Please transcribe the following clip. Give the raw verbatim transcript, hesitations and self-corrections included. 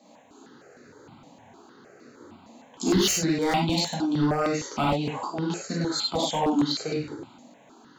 Если я не сомневаюсь в твоих умственных способностях.